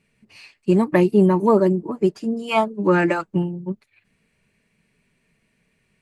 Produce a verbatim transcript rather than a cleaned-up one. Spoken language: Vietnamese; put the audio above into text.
Thì lúc đấy thì nó vừa gần gũi với thiên nhiên, vừa được